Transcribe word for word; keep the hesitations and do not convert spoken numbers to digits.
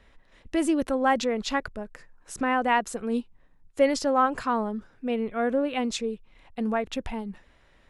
busy with the ledger and checkbook, smiled absently, finished a long column, made an orderly entry, and wiped her pen.